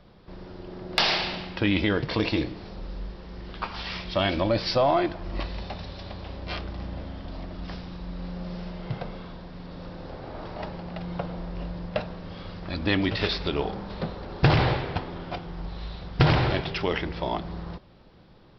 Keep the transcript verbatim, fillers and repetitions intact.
till you hear it click in. Same on the left side. And then we test the door. And it's working fine.